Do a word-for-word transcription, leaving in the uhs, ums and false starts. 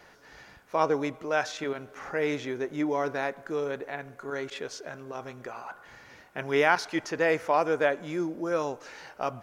Father, we bless you and praise you that you are that good and gracious and loving God. And we ask you today, Father, that you will uh,